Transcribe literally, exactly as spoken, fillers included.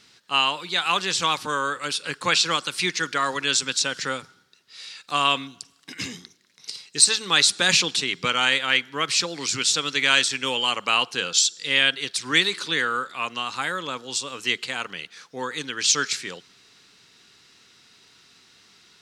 Uh, yeah, I'll just offer a, a question about the future of Darwinism, et cetera. Um, this isn't my specialty, but I, I rub shoulders with some of the guys who know a lot about this. And it's really clear on the higher levels of the academy or in the research field